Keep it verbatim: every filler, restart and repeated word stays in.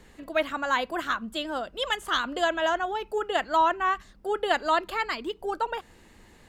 กูไปทำอะไรกูถามจริงเหอะนี่มันสามเดือนมาแล้วนะเว้ยกูเดือดร้อนนะกูเดือดร้อนแค่ไหนที่กูต้องไป